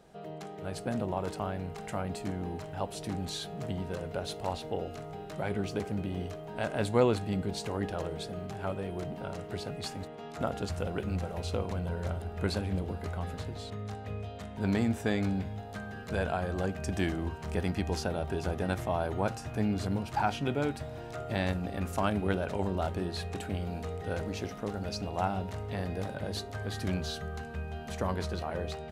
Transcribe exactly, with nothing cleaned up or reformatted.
I spend a lot of time trying to help students be the best possible writers they can be, as well as being good storytellers and how they would uh, present these things, not just uh, written, but also when they're uh, presenting their work at conferences. The main thing that I like to do, getting people set up, is identify what things they're most passionate about and, and find where that overlap is between the research program that's in the lab and uh, a, a student's strongest desires.